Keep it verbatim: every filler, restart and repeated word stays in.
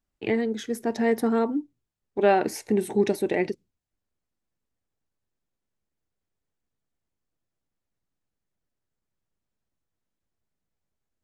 einen Geschwisterteil zu haben? Oder ist- findest du gut, dass du der Älteste